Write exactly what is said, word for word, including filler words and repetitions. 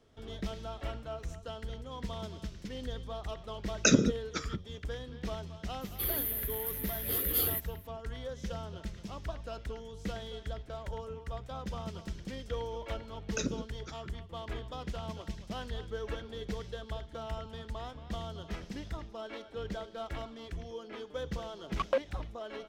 Me never have nobody else to depend on. As time goes by, me in a separation. A butter two side like a old vagabond. Me door and no clothes, only a rip on me bottom. And everywhere me go, them a call me madman. Me have a little dagger and me only weapon. Me have a little